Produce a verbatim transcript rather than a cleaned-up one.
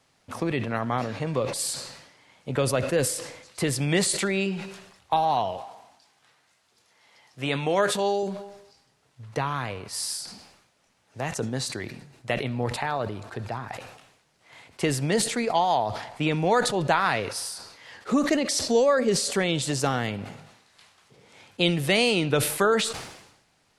included in our modern hymn books. It goes like this: "'Tis mystery all, the immortal dies." That's a mystery, that immortality could die. "'Tis mystery all, the immortal dies. Who can explore his strange design? In vain the first